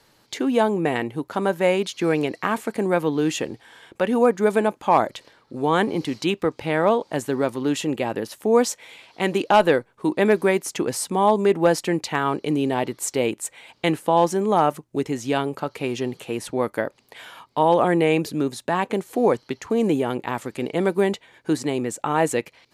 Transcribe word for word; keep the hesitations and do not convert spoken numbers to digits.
Two young men who come of age during an African revolution, but who are driven apart, one into deeper peril as the revolution gathers force, and the other who immigrates to a small Midwestern town in the United States and falls in love with his young Caucasian caseworker. All Our Names moves back and forth between the young African immigrant, whose name is Isaac,